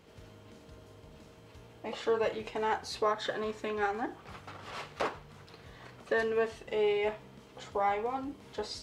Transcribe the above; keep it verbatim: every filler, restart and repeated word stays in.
Make sure that you cannot swatch anything on there. Then with a dry one, just